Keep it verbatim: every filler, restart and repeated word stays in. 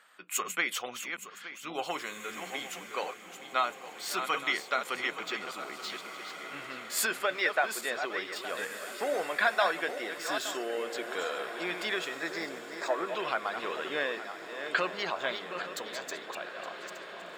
准备充足。如果候选人的努力足够，那是分裂，但分裂不见得是危机。嗯哼，是分裂，但不见得是危机哦。不过我们看到一个点是说，这个因为第六选最近讨论度还蛮有的，因为柯 P 好像也很重视这一块的啊。